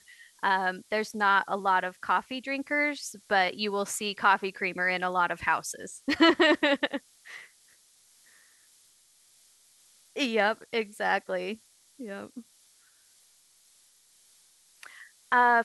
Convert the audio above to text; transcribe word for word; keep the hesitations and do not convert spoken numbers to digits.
Um, there's not a lot of coffee drinkers, but you will see coffee creamer in a lot of houses. Yep, exactly. Yep. Uh,